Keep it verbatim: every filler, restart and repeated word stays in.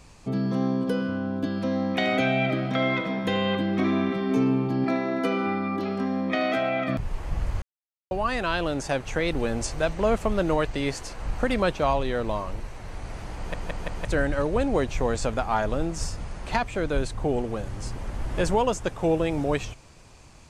Hawaiian Islands have trade winds that blow from the northeast pretty much all year long. Eastern or windward shores of the islands capture those cool winds, as well as the cooling moisture